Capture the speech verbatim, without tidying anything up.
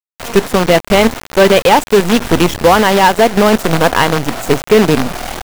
Unterstützung der Fans soll der erste Sieg für die Sporner ja seit neunzehnhunderteinundsiebzig gelingen.